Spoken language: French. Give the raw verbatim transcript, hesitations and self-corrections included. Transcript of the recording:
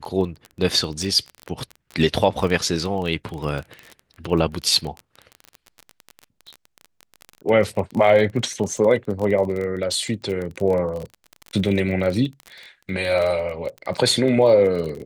gros neuf sur dix pour les trois premières saisons et pour, euh, pour l'aboutissement. Ouais, fran- bah écoute, faut, faudrait que je regarde euh, la suite euh, pour euh, te donner mon avis. Mais euh, ouais. Après, sinon, moi, euh,